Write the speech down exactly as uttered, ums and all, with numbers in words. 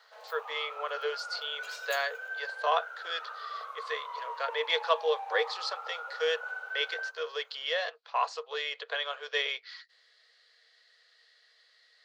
for being one of those teams that you thought could, if they, you know, got maybe a couple of breaks or something, could make it to the Liguilla and possibly, depending on who they